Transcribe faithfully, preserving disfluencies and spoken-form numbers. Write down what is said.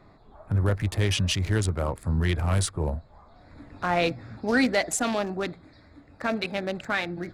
and the reputation she hears about from Reed High School. I worried that someone would come to him and try and